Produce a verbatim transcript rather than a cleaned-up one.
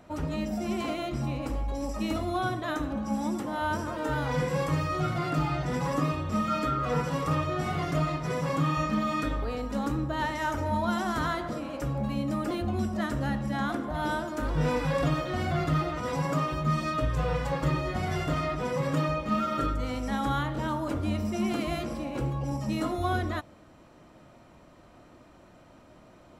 Ukisiji ukiona mpunga wendo mbaya huachi vinuni kutangatanga. Tena wala ujifiji ukiona